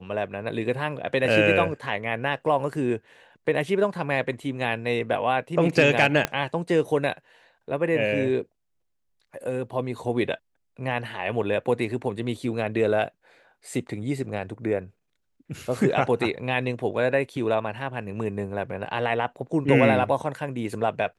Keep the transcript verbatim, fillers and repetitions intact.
ผมอะไรแบบนั้นนะหรือกระทั่งเป็นอาเอชีพที่ต้องอถ่ายงานหน้ากล้องก็คือเป็นอาชีพที่ต้องทำงานเป็นทีมงานในแบบว่าที่ต้องเจมีทีมงานอกันอ่ะอ่ะต้องเจอคนอ่ะแล้วประเด็เอนคืออเออพอมีโควิดอ่ะงานหายหมดเลยปกติคือผมจะมีคิวงานเดือนละสิบถึงยี่สิบงานทุกเดือนก็คืออ่ะปกติงานหนึ่งผมก็จะได้คิวเรามาห้าพันถึงหมื่นหนึ่งอะไรแบบนั้นอ่ะรายรับก็พูดตอืมรงว่ารายรับก็ค่อนข้างดีสำหรับแบบ